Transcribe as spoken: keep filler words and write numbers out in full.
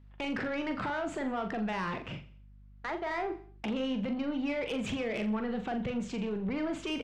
And Karina Carlson, welcome back. Hi, guys. Hey, the new year is here, and one of the fun things to do in real estate